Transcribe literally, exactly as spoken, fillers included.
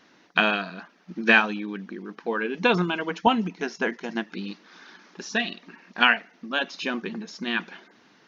uh, value would be reported. It doesn't matter which one because they're going to be the same. All right, let's jump into Snap.